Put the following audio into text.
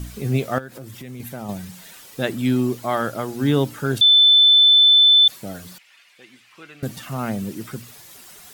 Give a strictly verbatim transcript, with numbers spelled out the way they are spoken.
in the art of Jimmy Fallon, that you are a real person, stars, that you've put in the time, that you're prepared.